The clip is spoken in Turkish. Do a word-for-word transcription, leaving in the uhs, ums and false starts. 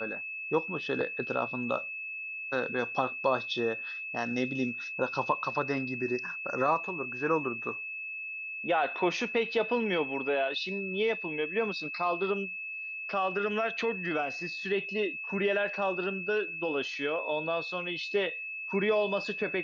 Öyle. Yok mu şöyle etrafında e, böyle park bahçe, yani ne bileyim, ya da kafa kafa dengi biri. Rahat olur, güzel olurdu. Ya koşu pek yapılmıyor burada ya. Şimdi niye yapılmıyor biliyor musun? Kaldırım kaldırımlar çok güvensiz. Sürekli kuryeler kaldırımda dolaşıyor. Ondan sonra işte kurye olması köpek